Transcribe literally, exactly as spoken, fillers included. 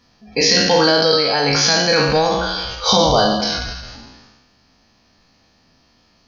es el poblado de Alexander von Humboldt.